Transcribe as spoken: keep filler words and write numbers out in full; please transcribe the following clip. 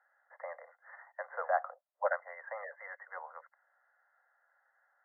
standing. And so exactly what I'm hearing you saying is these are two people who've